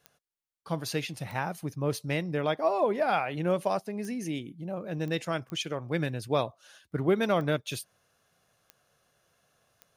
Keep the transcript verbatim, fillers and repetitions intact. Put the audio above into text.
conversation to have with most men. They're like, oh yeah, you know, fasting is easy, you know, and then they try and push it on women as well. But women are not just